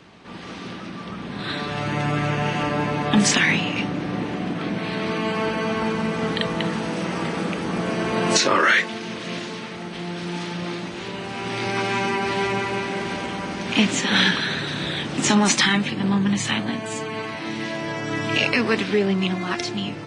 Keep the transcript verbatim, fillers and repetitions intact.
I'm sorry. It's all right. It's, uh, it's almost time for the moment of silence. It, it would really mean a lot to me